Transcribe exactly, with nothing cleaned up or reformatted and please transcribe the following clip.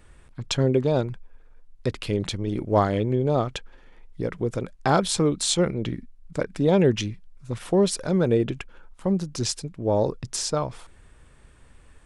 I turned again. It came to me, why I knew not, yet with an absolute certainty that the energy, the force emanated from the distant wall itself.